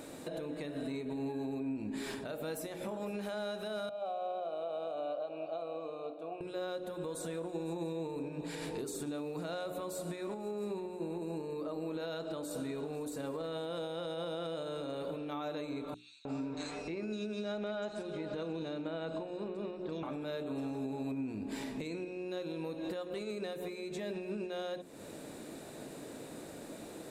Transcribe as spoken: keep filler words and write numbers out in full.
تكذبون أفسحر هذا أم أنتم لا تبصرون اصلوها فاصبروا أو لا تصبروا سواء عليكم إنما تجزون ما كنتم تعملون إن المتقين في جنات